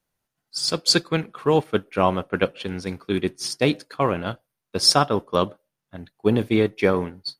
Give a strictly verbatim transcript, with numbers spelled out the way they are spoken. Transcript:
Subsequent Crawford drama productions included "State Coroner", "The Saddle Club", and "Guinevere Jones".